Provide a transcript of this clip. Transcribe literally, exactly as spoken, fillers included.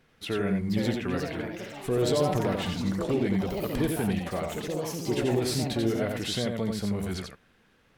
and music director for his own productions, including the Epiphany Project, which we'll listen to after sampling some of his